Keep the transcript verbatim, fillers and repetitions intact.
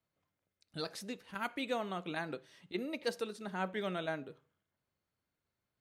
లక్షద్వీప్ హ్యాపీగా ఉన్న ఒక ల్యాండ్, ఎన్ని కష్టాలు వచ్చినా హ్యాపీగా ఉన్న ల్యాండ్.